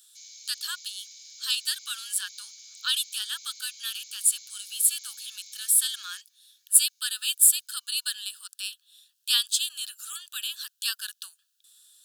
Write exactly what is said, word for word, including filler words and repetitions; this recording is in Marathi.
तथापि हैदर पळून जातो आणि त्याला पकडणारे त्याचे पूर्वीचे दोघे मित्र सलमान, जे परवेजचे खबरी बनले होते, त्यांची निर्घृणपणे हत्या करतो.